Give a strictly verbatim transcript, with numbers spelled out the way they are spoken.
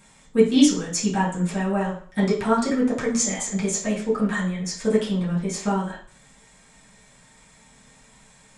With these words he bade them farewell, and departed with the princess and his faithful companions for the kingdom of his father.